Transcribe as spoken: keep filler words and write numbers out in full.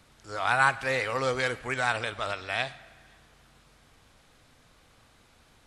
வரலாற்றிலே எவ்வளவு பேர் கூடினார்கள் என்பதல்ல,